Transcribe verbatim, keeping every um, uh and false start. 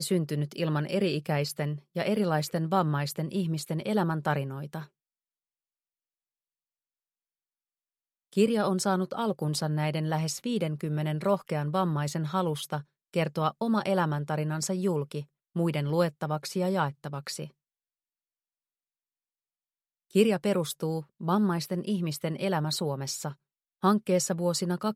syntynyt ilman eri-ikäisten ja erilaisten vammaisten ihmisten elämäntarinoita. Kirja on saanut alkunsa näiden lähes viidenkymmenen rohkean vammaisen halusta kertoa oma elämäntarinansa julki, muiden luettavaksi ja jaettavaksi. Kirja perustuu Vammaisten ihmisten elämä Suomessa -hankkeessa vuosina